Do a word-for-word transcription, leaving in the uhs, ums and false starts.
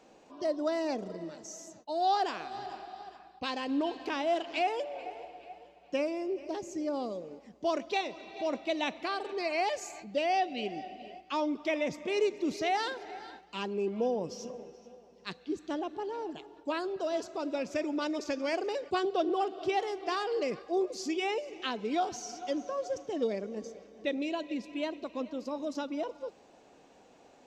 te duermas. Ora para no caer en tentación. ¿Por qué? Porque la carne es débil, aunque el espíritu sea animoso. Aquí está la palabra. ¿Cuándo es cuando el ser humano se duerme? Cuando no quiere darle un cien a Dios. Entonces te duermes, te miras despierto con tus ojos abiertos.